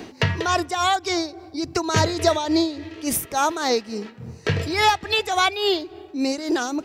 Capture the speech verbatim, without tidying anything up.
मर जाओगे, ये तुम्हारी जवानी किस काम आएगी? ये अपनी जवानी मेरे नाम